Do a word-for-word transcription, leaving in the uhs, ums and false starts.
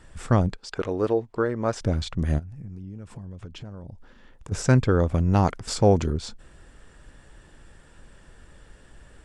In front stood a little gray-mustached man in the uniform of a general, the center of a knot of soldiers.